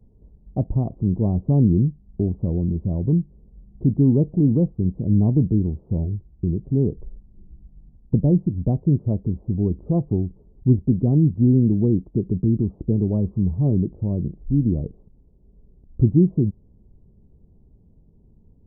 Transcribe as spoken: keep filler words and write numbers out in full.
Apart from Glass Onion, also on this album, to directly reference another Beatles song in its lyrics. The basic backing track of Savoy Truffle was begun during the week that the Beatles spent away from home at Trident Studios. Producer